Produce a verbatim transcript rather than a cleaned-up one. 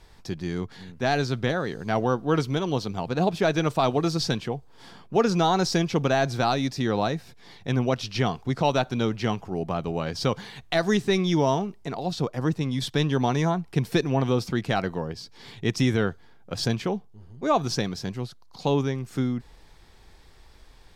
to do, mm. that is a barrier. Now, where, where does minimalism help? It helps you identify what is essential, what is non-essential but adds value to your life, and then what's junk. We call that the no junk rule, by the way. So everything you own and also everything you spend your money on can fit in one of those three categories. It's either essential. Mm-hmm. We all have the same essentials: clothing, food,